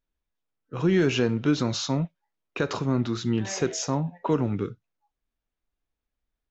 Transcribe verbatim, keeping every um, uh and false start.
Rue Eugène Besançon, quatre-vingt-douze mille sept cents Colombes